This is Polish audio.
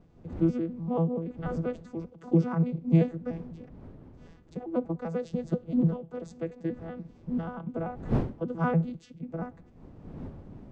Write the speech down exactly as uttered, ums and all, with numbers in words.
Niektórzy mogą ich nazwać tchórzami, niech będzie. Chciałbym pokazać nieco inną perspektywę na brak odwagi, czyli brak